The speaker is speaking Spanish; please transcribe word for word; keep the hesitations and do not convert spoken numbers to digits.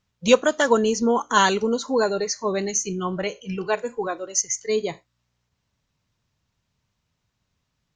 Dio protagonismo a algunos jugadores jóvenes sin nombre en lugar de jugadores estrella.